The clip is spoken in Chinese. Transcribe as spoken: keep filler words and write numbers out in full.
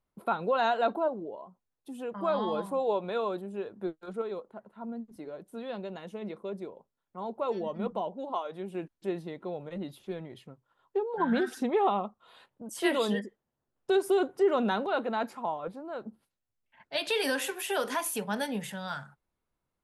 反过来来怪我，就是怪我哦，说我没有，就是比如说有他他们几个自愿跟男生一起喝酒，然后怪我没有嗯嗯保护好，就是这些跟我们一起去的女生，我就莫名啊，其妙。嗯这种你确实。对，所以这种难怪要跟他吵，真的。哎，这里头是不是有他喜欢的女生啊？